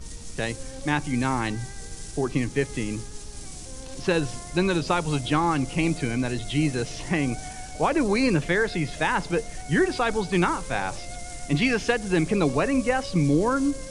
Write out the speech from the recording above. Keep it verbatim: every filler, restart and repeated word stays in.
Okay, Matthew nine, fourteen and fifteen. It says, then the disciples of John came to him, that is Jesus, saying, why do we and the Pharisees fast, but your disciples do not fast? And Jesus said to them, can the wedding guests mourn